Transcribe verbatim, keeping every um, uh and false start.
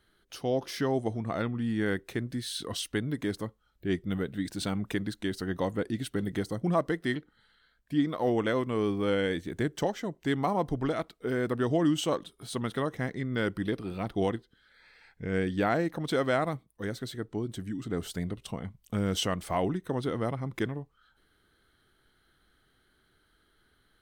talkshow, hvor hun har alle mulige uh, kendis og spændende gæster. Det er ikke nødvendigvis det samme. Kendisgæster kan godt være ikke spændende gæster. Hun har begge dele. De er inde og laver noget... Uh, ja, det er et talkshow. Det er meget, meget populært. Uh, der bliver hurtigt udsolgt, så man skal nok have en uh, billet ret hurtigt. Uh, jeg kommer til at være der, og jeg skal sikkert både interviews og lave stand-up, tror jeg. Uh, Søren Fauli kommer til at være der. Ham kender du.